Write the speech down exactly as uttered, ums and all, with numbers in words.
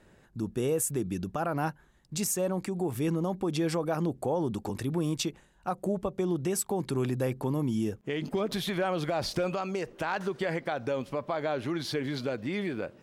do P S D B do Paraná, disseram que o governo não podia jogar no colo do contribuinte a culpa pelo descontrole da economia. Enquanto estivermos gastando a metade do que arrecadamos para pagar juros e serviços da dívida,